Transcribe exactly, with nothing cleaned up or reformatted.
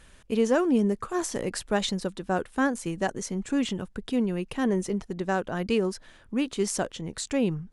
It is only in the crasser expressions of devout fancy that this intrusion of pecuniary canons into the devout ideals reaches such an extreme.